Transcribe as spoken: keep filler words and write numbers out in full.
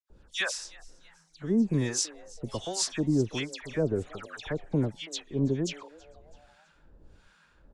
Yes. The reason is that the whole city is linked together for the protection of each individual.